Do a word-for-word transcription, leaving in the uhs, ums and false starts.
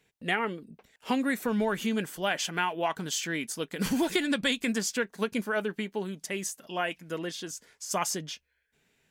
now I'm hungry for more human flesh. I'm out walking the streets, looking looking in the Bacon District, looking for other people who taste like delicious sausage.